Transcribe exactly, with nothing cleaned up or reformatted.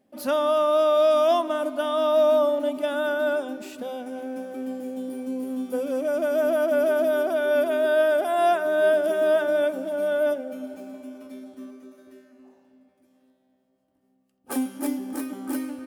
تا مردان گشتم